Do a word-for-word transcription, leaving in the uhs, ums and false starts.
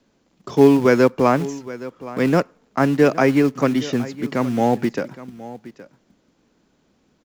Cold weather plants, when not under ideal conditions, become more bitter.